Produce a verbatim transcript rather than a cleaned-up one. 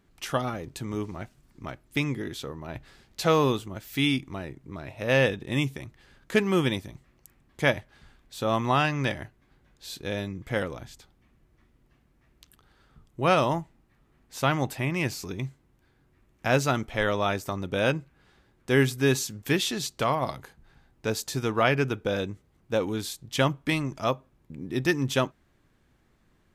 tried to move my my fingers or my toes, my feet, my my head, anything. Couldn't move anything. Okay, so I'm lying there and paralyzed. Well, simultaneously, as I'm paralyzed on the bed, there's this vicious dog that's to the right of the bed that was jumping up. It didn't jump